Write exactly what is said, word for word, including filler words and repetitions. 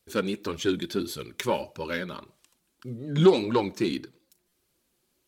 för nitton till tjugo tusen kvar på arenan. Lång, lång tid.